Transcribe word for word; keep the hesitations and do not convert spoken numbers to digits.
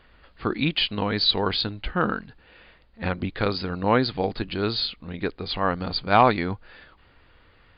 for each noise source in turn. And because their noise voltages, when we get this R M S value,